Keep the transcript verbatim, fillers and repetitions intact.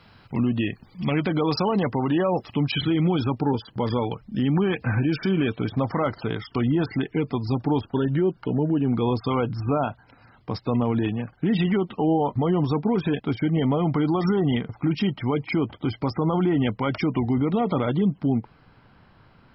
у людей. На это голосование повлиял в том числе и мой запрос, пожалуй. И мы решили, то есть на фракции, что если этот запрос пройдет, то мы будем голосовать за постановление. Речь идет о моем запросе, то есть, вернее, моем предложении включить в отчет, то есть постановление по отчету губернатора один пункт.